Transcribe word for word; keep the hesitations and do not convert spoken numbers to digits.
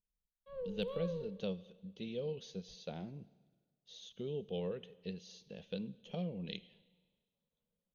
The president of Diocesan School Board is Stephen Toney.